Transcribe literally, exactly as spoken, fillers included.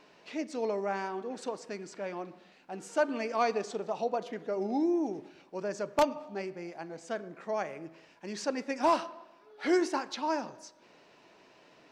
kids all around, all sorts of things going on, and suddenly either sort of a whole bunch of people go, ooh, or there's a bump maybe and a sudden crying, and you suddenly think, ah, who's that child?